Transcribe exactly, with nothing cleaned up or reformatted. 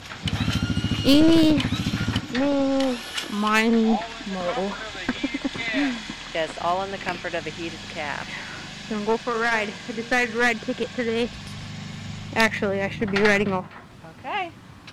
Eeny, meeny, miny, mo. Yes, all in the comfort of a heated cab. Gonna go for a ride. I decided to ride Ticket today. Actually, I should be riding off. Okay.